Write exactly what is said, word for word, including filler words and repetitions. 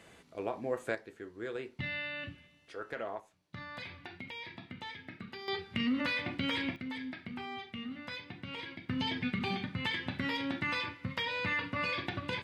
a lot more effect if you really jerk it off.